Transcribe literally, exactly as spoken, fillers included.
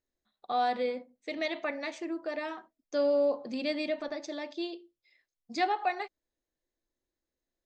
और फिर मैंने पढ़ना शुरू करा। तो धीरे धीरे पता चला कि जब आप पढ़ना